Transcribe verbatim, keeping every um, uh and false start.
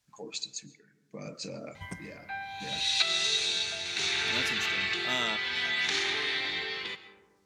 course to tutor. But uh, yeah, yeah. That's interesting. Uh,